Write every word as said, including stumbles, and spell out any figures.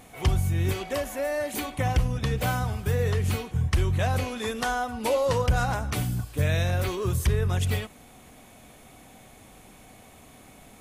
Você eu desejo, quero lhe dar um beijo, eu quero lhe namorar, quero ser mais quem